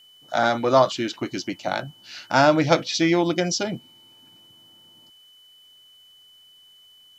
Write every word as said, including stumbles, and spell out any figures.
and we'll answer you as quick as we can. And we hope to see you all again soon.